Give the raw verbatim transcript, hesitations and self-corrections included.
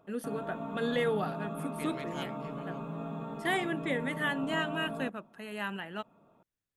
รู้สึกว่าแบบมันเร็วอ่ะแบบฟมันเปลี่ยนไม่ทันึบๆอย่างเงี้ยใช่ไหมแบบใช่มันเปลี่ยนไม่ทันยากมากเคยแบบพยายามหลายรอบ